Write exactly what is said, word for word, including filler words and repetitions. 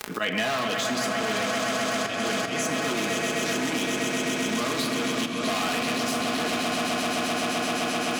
right now that she's supporting and would basically treat most of the body